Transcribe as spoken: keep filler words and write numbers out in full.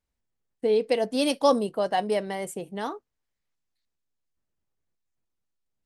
Sí, pero tiene cómico también, me decís, ¿no?